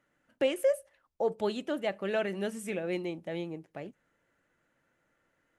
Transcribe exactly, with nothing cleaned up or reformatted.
¿Peces o pollitos de a colores? No sé si lo venden también en tu país.